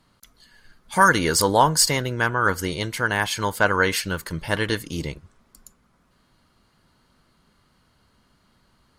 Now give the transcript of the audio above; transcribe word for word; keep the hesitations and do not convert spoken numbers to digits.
Hardy is a long-standing member of the International Federation of Competitive Eating.